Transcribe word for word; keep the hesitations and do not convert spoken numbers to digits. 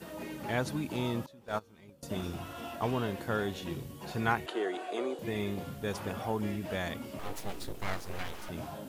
As we end two thousand eighteen, I want to encourage you to not carry anything that's been holding you back until two thousand nineteen.